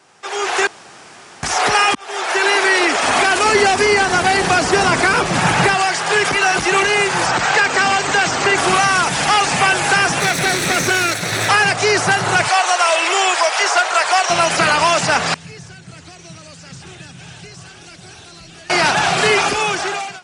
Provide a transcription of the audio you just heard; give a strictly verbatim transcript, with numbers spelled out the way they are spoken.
Exclama Montilivi, que no hi havia d'haver invasió de camp, que ho expliquin els gironins, que acaben d'especular els fantasmes del passat. Ara qui se'n recorda del Lugo, qui se'n recorda del Saragossa, qui se'n recorda de l'Osasuna, qui se'n recorda de l'Almeria, ningú, Girona.